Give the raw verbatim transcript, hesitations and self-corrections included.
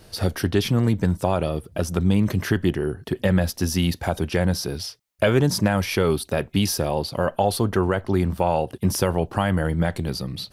have traditionally been thought of as the main contributor to M S disease pathogenesis, evidence now shows that B cells are also directly involved in several primary mechanisms.